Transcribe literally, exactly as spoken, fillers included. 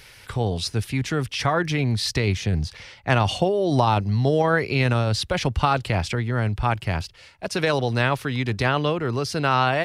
the future of charging stations, and a whole lot more in a special podcast, our year-end podcast. That's available now for you to download or listen uh,